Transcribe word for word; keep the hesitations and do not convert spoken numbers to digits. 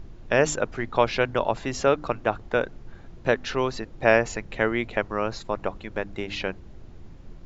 As a precaution the officer conducted patrols in pairs and carry cameras for documentation.